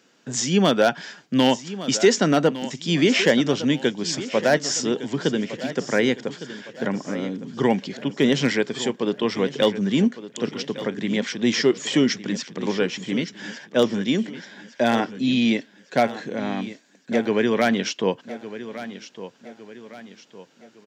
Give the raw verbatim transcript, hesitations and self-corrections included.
Зима, да, но, естественно, надо такие вещи, они должны как бы совпадать с выходами каких-то проектов прям э, громких. Тут, конечно же, это все подытоживает Elden Ring, только что прогремевший, да еще все еще, в принципе, продолжающий греметь, Elden Ring, э, и как э, я говорил ранее, что